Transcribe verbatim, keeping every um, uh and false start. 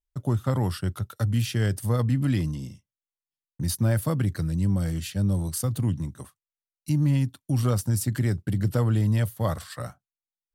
такой хороший, как обещают в объявлении. Мясная фабрика, нанимающая новых сотрудников, имеет ужасный секрет приготовления фарша.